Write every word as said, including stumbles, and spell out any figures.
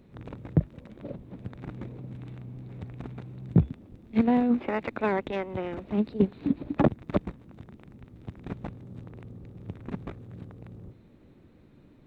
Hello? Senator Clark in now. Thank you.